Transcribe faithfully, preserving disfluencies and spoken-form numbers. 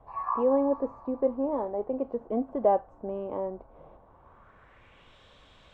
dealing with the stupid hand. I think it just insta-depths me, and